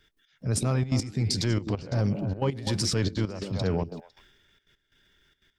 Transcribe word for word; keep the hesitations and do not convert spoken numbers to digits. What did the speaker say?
And it's not an easy thing to do, but um, why did you decide to do that from day one?